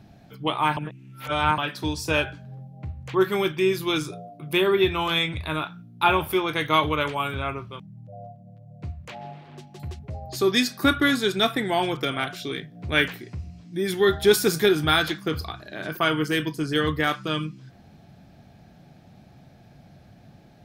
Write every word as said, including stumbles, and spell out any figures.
what I have uh, my tool set. Working with these was very annoying, and I, I don't feel like I got what I wanted out of them. So these clippers, there's nothing wrong with them actually. Like, these work just as good as magic clips if I was able to zero gap them.